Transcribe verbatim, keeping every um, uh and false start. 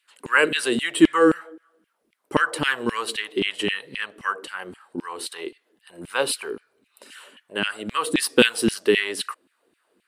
Rem is a YouTuber, part-time real estate agent, and part-time real estate investor. Now, he mostly spends his days